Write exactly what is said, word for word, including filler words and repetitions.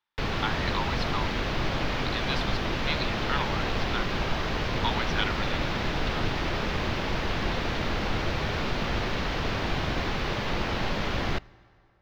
I always felt, and this was completely internalized, but I've always had a really difficult time.